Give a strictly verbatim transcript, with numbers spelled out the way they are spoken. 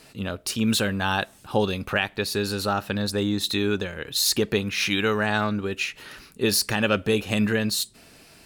You know, teams are not holding practices as often as they used to. They're skipping shoot around, which is kind of a big hindrance.